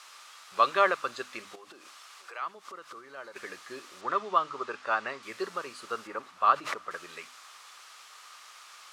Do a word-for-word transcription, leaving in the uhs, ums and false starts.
வங்காள பஞ்சத்தின் போது கிராமப்புற தொழிலாளர்களுக்கு உணவு வாங்குவதற்கான எதிர்மறை சுதந்திரம் பாதிக்கப்படவில்லை.